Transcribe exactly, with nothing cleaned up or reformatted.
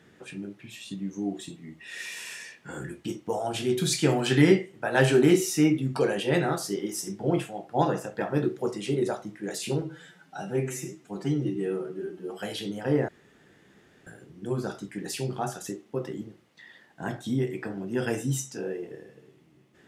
je ne sais même plus si c'est du veau ou c'est du euh, le pied de porc en gelée, tout ce qui est en gelée, ben, la gelée c'est du collagène, hein, c'est bon, il faut en prendre et ça permet de protéger les articulations avec cette protéine et de, de, de régénérer euh, nos articulations grâce à cette protéine hein, qui, et comment dire, résiste euh,